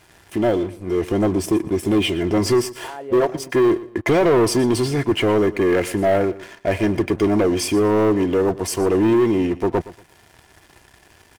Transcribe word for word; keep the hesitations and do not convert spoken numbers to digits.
final, de Final Desti- Destination. Entonces, Ah, ya, ya. digamos que, claro, sí, no sé si has escuchado de que al final hay gente que tiene una visión y luego pues sobreviven y poco a poco